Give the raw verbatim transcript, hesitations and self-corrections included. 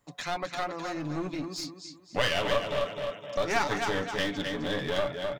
Comic-Con related movies. Wait, I love that. That's yeah, a picture yeah, of changing yeah. for me, yeah. yeah.